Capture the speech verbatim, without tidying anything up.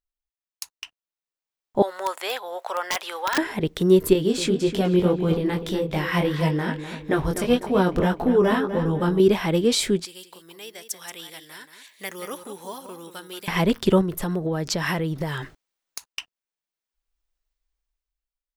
Ũmũthĩ gũgũkorwo na riũa rĩkinyĩtie gĩcunjĩ kĩa mĩrongo ĩrĩ na kenda harĩ igana na ũhotekeku wa mbura kuura ũrũgamĩire harĩ gĩcunjĩ gĩa ikũmi na ithatũ harĩ igana naruo rũhuho rũrũgamĩire harĩ kilomita mũgwanja harĩ ithaa.